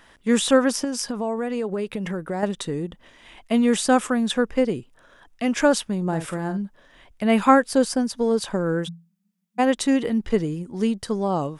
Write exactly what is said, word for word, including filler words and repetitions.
Your services have already awakened her gratitude, and your sufferings her pity. And trust me, my, my friend, friend, in a heart so sensible as hers, gratitude and pity lead to love,